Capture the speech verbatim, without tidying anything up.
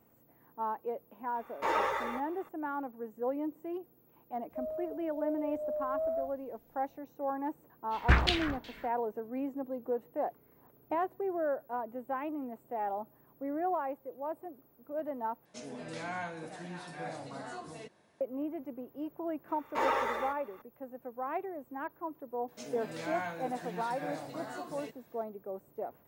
Uh, it has a, a tremendous amount of resiliency, and it completely eliminates the possibility of pressure soreness, uh, assuming that the saddle is a reasonably good fit. As we were uh, designing this saddle, we realized it wasn't good enough. It needed to be equally comfortable for the rider, because if a rider is not comfortable, they're stiff, and if a rider is stiff, the horse is going to go stiff.